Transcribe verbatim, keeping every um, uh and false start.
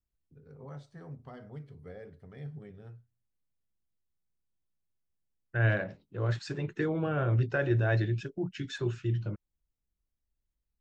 Eu acho que tem um pai muito velho, também é ruim, né? É, eu acho que você tem que ter uma vitalidade ali pra você curtir com seu filho também.